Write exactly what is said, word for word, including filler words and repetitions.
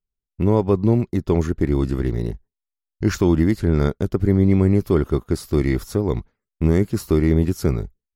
но об одном и том же периоде времени. И что удивительно, это применимо не только к истории в целом, но и к истории медицины.